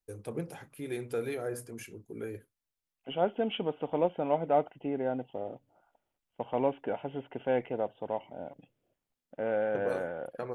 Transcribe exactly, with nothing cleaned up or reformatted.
طب انت حكي لي، انت ليه عايز تمشي من الكلية؟ مش عايز تمشي، بس خلاص يعني الواحد قعد كتير يعني ف... فخلاص ك- حاسس كفاية كده بصراحة يعني. بقى آه... خمس